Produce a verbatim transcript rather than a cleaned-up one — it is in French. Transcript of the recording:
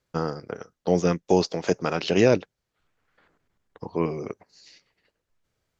un- dans un poste en fait managérial. Alors, euh,